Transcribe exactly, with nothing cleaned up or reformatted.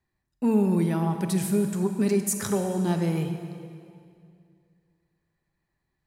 Oh ja, aber dafür tut mir jetzt die Krone weh.